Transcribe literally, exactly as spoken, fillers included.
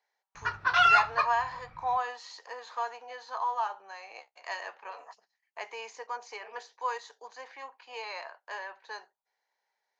pegar na barra com as, as rodinhas ao lado, não é? Uh, pronto, até isso acontecer. Mas depois o desafio que é, uh, portanto,